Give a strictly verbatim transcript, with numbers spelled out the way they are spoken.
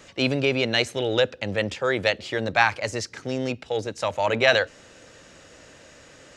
They even gave you a nice little lip and venturi vent here in the back as this cleanly pulls itself all together.